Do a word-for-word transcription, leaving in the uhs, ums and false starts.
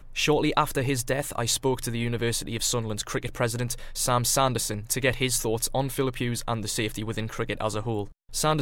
Shortly after his death, I spoke to the University of Sunderland's cricket president, Sam Sanderson, to get his thoughts on Philip Hughes and the safety within cricket as a whole. Sanderson